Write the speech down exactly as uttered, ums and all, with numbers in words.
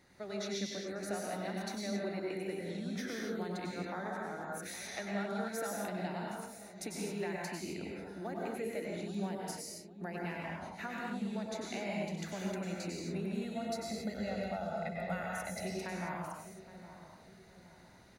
relationship with yourself enough to know what it is that you truly want in your heart of hearts, and love yourself enough to give that to you. What is it that you want right now? How do you want to end twenty twenty-two? Maybe you want to completely unplug and relax and take time off.